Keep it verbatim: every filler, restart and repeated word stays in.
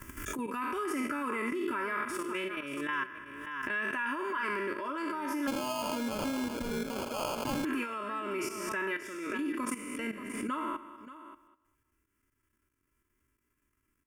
kuulkaa toisen kauden vikajakso meneillään. Tää homma ei mennyt ollenkaan sillä piti olla valmis tän jakson jo viikko sitten. No,